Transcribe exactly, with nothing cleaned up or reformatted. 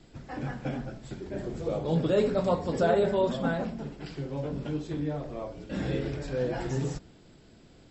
Er ontbreken nog wat partijen volgens mij. Wat een veel C D A trouwens.